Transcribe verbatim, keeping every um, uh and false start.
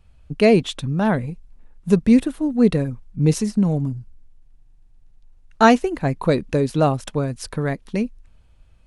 engaged to marry the beautiful widow, Missus Norman. I think I quote those last words correctly.